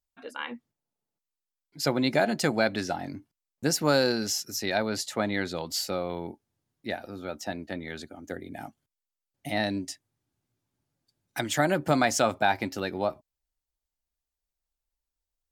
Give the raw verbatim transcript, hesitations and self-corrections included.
design. So when you got into web design, this was, let's see, I was twenty years old. So yeah, it was about ten, ten years ago. I'm thirty now. And I'm trying to put myself back into like what